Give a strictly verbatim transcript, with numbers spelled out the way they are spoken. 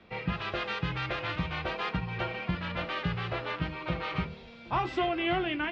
Also in the early nineties.